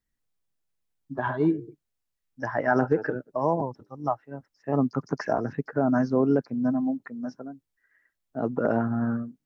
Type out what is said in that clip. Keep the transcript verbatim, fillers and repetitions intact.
ده حقيقي. ده حقيقي على فكرة، اه تطلع فيها فعلا طاقتك. على فكرة أنا عايز أقول لك إن أنا ممكن مثلا أبقى